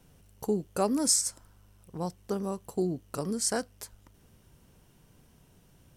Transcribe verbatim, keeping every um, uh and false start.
Kokende. Vattnet var kokende hett.